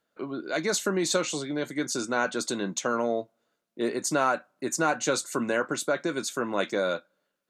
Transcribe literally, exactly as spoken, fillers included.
I guess for me, social significance is not just an internal. It's not. It's not just from their perspective. It's from like a